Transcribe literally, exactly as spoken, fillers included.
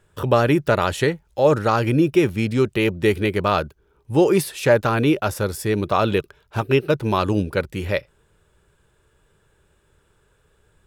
اخباری تراشے اور راگنی کے ویڈیو ٹیپ دیکھنے کے بعد، وہ اس شیطانی اثر سے متعلق حقیقت معلوم کرتی ہے۔